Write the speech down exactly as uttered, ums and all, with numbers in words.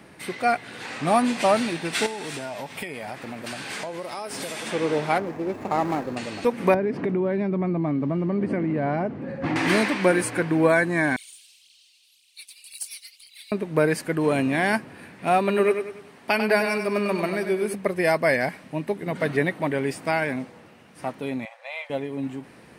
suka nonton itu tuh udah oke okay ya teman-teman. Overall secara keseluruhan itu tuh sama teman-teman. Untuk baris keduanya teman-teman, teman-teman bisa lihat ini untuk baris keduanya. Untuk baris keduanya uh, menurut pandangan teman-teman itu tuh seperti apa ya? Untuk Innova Genik Modelista yang satu ini, ini dari unjuk